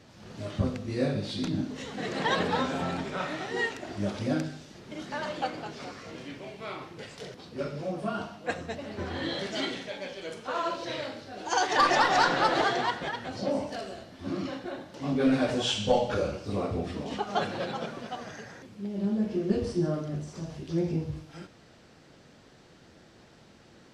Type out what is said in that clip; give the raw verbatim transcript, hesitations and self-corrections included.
Un pas de bière ici, hein? Il n'y a rien. Il y a de bon vin. Oh. I'm going to have this vodka that I bought from. Man, I like your lips now on that stuff you're drinking.